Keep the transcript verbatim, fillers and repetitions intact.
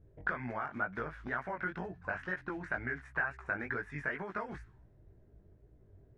Comme moi, Madoff, il en faut un peu trop. Ça se lève tôt, ça multitask, ça négocie, ça y va au toast.